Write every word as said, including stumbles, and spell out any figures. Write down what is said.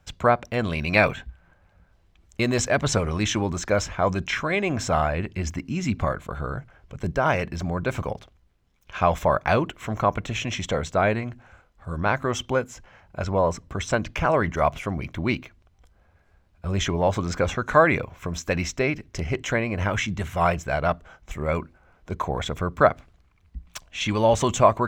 prep and leaning out. In this episode, Alicia will discuss how the training side is the easy part for her, but the diet is more difficult. How far out from competition she starts dieting, her macro splits, as well as percent calorie drops from week to week. Alicia will also discuss her cardio from steady state to HIIT training and how she divides that up throughout the course of her prep. She will also talk